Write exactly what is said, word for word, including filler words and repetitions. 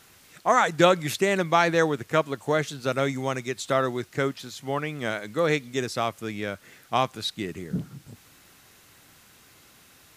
All right, Doug, you're standing by there with a couple of questions. I know you want to get started with Coach this morning. Uh, go ahead and get us off the uh, off the skid here.